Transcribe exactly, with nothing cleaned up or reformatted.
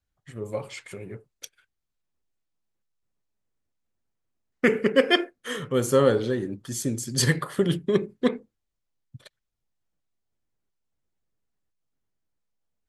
Je veux voir, je suis curieux. Ouais, ça va, déjà, il y a une piscine, c'est déjà cool.